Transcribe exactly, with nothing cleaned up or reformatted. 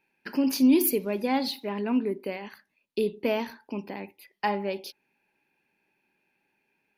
Il continue ses voyages vers l'Angleterre et perd contact avec